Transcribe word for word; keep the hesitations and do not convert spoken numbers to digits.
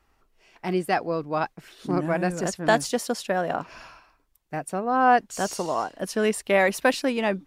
And is that worldwide? worldwide? No, that's just that's, that's just Australia. That's a lot. That's a lot. It's really scary, especially, you know,